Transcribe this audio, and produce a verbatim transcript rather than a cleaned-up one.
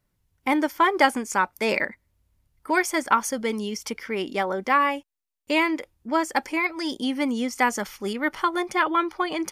And the fun doesn't stop there. Gorse has also been used to create yellow dye, and was apparently even used as a flea repellent at one point in